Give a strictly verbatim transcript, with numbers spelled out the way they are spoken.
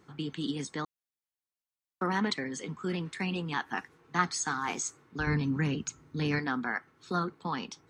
B P E has built parameters including training epoch, batch size, learning rate, layer number, float point,